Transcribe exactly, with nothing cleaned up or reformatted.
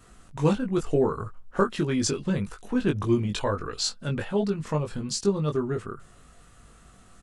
Glutted with horror, Hercules at length quitted gloomy Tartarus, and beheld in front of him still another river.